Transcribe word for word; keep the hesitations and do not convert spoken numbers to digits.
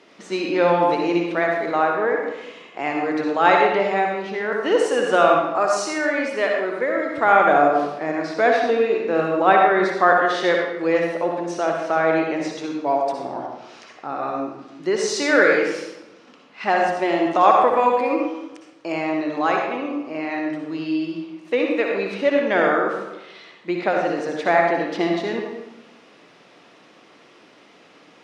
C E O of the Ely Pratt Free Library, and we're delighted to have you here. This is a, a series that we're very proud of, and especially the library's partnership with Open Society Institute Baltimore. Um, this series has been thought-provoking and enlightening, and we think that we've hit a nerve because it has attracted attention